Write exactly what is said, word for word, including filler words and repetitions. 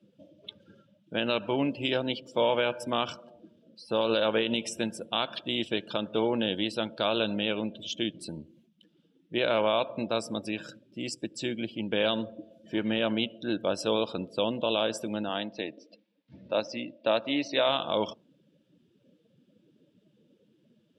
Wenn der Bund hier nicht vorwärts macht, soll er wenigstens aktive Kantone wie Sankt Gallen mehr unterstützen. Wir erwarten, dass man sich diesbezüglich in Bern für mehr Mittel bei solchen Sonderleistungen einsetzt, da, sie, da dies ja auch